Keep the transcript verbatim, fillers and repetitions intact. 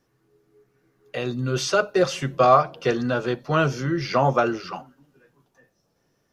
Elle ne s'aperçut pas qu'elle n'avait point vu Jean Valjean.